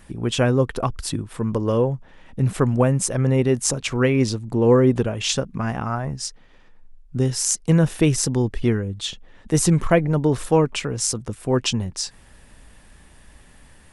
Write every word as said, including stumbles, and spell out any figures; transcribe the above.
which I looked up to from below, and from whence emanated such rays of glory that I shut my eyes. This ineffaceable peerage, this impregnable fortress of the fortunate,